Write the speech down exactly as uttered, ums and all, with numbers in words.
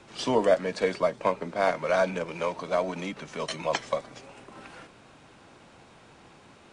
Sewer rat may taste like pumpkin pie, but I'd never know because I wouldn't eat the filthy motherfuckers.